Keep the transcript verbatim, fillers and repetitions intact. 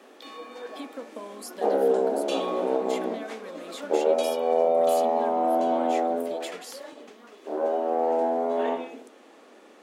He proposed that the focus be on evolutionary relationships or similar morphological features.